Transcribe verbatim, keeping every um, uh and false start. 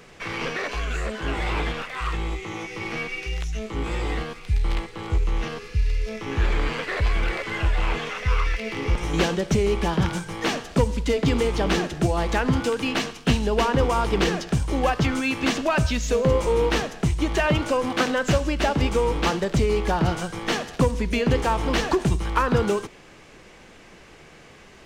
The Undertaker, come fi take your measurement. Boy can't do it, him no want no argument. What you reap is what you sow. Your time come and that's how it have to go. Undertaker, come fi build a coffin. I don't know.